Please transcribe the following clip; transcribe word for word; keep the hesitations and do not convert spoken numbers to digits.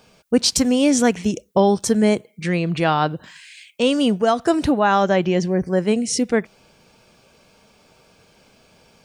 which to me is like the ultimate dream job. Amy, welcome to Wild Ideas Worth Living. Super